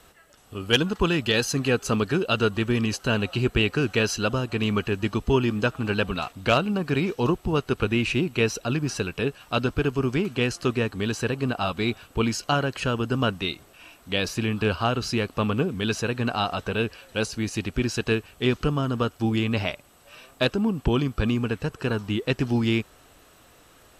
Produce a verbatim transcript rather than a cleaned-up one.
වෙළඳපොලේ gas සංඛ්‍යාත් සමග අද දෙවැනි ස්ථාන කිහිපයක ගෑස් ලබා ගැනීමට දිගු පෝලිම් දක්නට ලැබුණා. ගාල්ල නගරයේ ඔරොප්පුවත්ත ප්‍රදේශයේ ගෑස් අලිවිස්සලට අද පෙරවරුවේ ගෑස් තොගයක් මෙලෙස රැගෙන ආවේ පොලිස් ආරක්ෂාවද මැද්දේ. ගෑස් සිලින්ඩර් හාරසියයක් පමණ මෙලෙස රැගෙන ආ අතර රැස් වී සිටි පිරිසට එය ප්‍රමාණවත් වූයේ නැහැ. ඇතමුන් පෝලිම් පැනීමට තැත් කරද්දී ඇති වූයේ